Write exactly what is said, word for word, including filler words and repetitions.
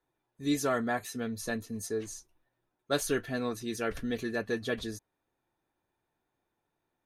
These are maximum sentences. Lesser penalties are permitted at the judge's